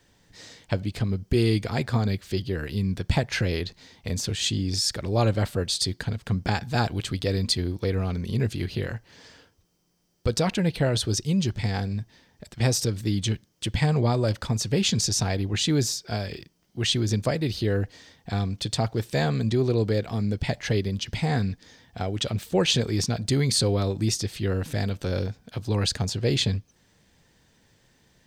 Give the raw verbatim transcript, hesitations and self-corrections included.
have become a big iconic figure in the pet trade. And so she's got a lot of efforts to kind of combat that, which we get into later on in the interview here. But Doctor Nakaris was in Japan at the behest of the J- Japan Wildlife Conservation Society, where she was uh, where she was invited here um, to talk with them and do a little bit on the pet trade in Japan, uh, which unfortunately is not doing so well, at least if you're a fan of the of loris conservation.